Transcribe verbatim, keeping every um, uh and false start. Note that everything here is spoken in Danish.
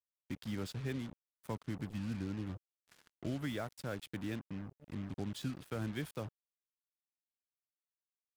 begiver sig hen i for at købe hvide ledninger. Ove jagter ekspedienten en rum tid, før han vifter